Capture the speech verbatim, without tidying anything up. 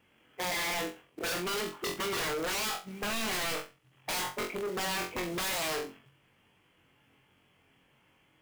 and there needs to be a lot more African American males